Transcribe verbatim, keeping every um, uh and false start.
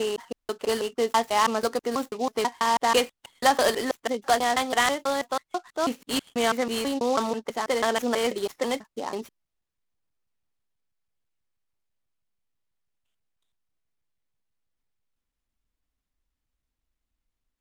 lo que le hace más lo que te guste, que es las situaciones tan grandes, todo todo todo y me hace muy muy interesante de una de ellas tener ya.